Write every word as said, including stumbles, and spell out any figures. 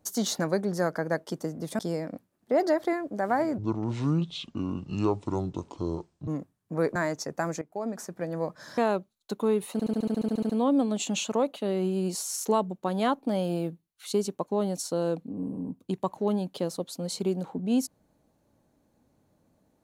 Стично выглядело, когда какие-то девчонки: «Привет, Джеффри, давай дружить». Я прям такая... Вы знаете, там же и комиксы про него. Такой феномен очень широкий и слабо понятный. И все эти поклонницы и поклонники, собственно, серийных убийц.